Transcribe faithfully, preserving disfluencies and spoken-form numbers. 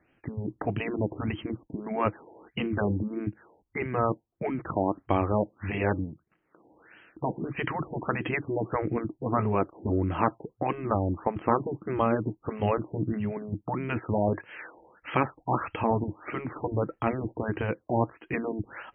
die Probleme natürlich nicht nur in Berlin immer untragbarer werden. Das Institut für Qualitätsmessung und Evaluation hat online vom zwanzigsten Mai bis zum neunzehnten Juni bundesweit fast achttausendfünfhundert angestellte ÄrztInnen